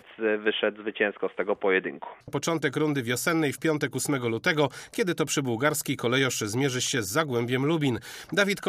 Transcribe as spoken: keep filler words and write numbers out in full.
wyszedł zwycięsko z tego pojedynku. Początek rundy wiosennej w piątek ósmego lutego, kiedy to przybułgarski kolejorz zmierzy się z Zagłębiem Lubin. Dawid